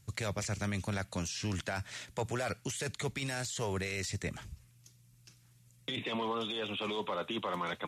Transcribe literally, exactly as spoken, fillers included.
qué va a pasar también con la consulta popular. ¿Usted qué opina sobre ese tema? Cristian, muy buenos días. Un saludo para ti, para María